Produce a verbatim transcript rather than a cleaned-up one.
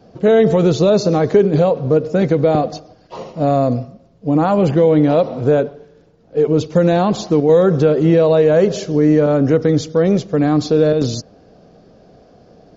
Preparing for this lesson, I couldn't help but think about um, when I was growing up that it was pronounced, the word uh, E L A H, we uh, in Dripping Springs pronounce it as